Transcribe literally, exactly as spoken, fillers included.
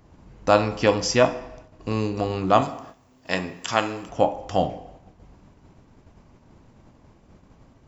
Tan Keong Saik, Ng Woon Lam, and Kan Kwok Toh.